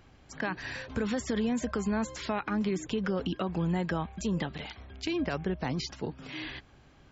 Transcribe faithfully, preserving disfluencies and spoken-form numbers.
Profesor językoznawstwa angielskiego i ogólnego. Dzień dobry. Dzień dobry Państwu.